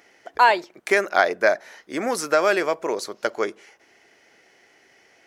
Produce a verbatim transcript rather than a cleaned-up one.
Ай. Кен Ай, да. Ему задавали вопрос вот такой.